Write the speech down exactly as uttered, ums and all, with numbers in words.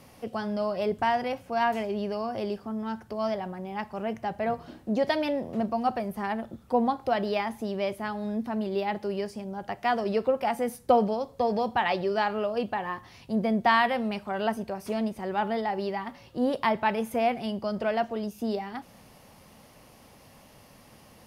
Cuando el padre fue agredido, el hijo no actuó de la manera correcta, pero yo también me pongo a pensar cómo actuarías si ves a un familiar tuyo siendo atacado. Yo creo que haces todo, todo para ayudarlo y para intentar mejorar la situación y salvarle la vida, y al parecer encontró la policía